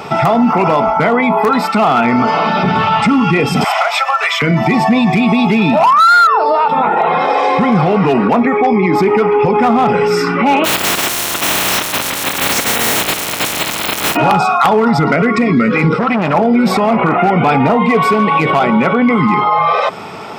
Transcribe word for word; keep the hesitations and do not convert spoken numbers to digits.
Come for the very first time, two-disc special edition Disney D V D. Bring home the wonderful music of Pocahontas. Plus hours of entertainment, including an all-new song performed by Mel Gibson, If I Never Knew You.